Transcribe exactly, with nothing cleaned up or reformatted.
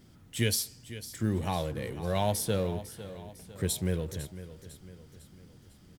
just just Drew Holiday. We're also Chris Middleton.